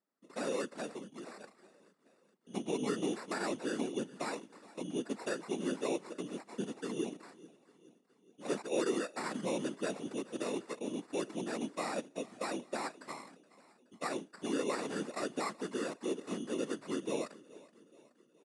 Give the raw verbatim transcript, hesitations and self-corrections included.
prioritizing research. Begin your new SMILE journey with Byte, and you can start seeing results in just two to three weeks. Just order your at-home impression kit today for only fourteen ninety-five at Byte dot com. Byte clear liners are doctor-directed and delivered to your door.